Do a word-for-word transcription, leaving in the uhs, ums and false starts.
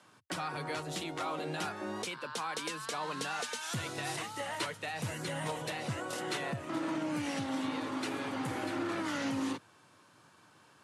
Call her girls and she rolling up. Hit the party, it's going up. Shake that, work that, move that, yeah.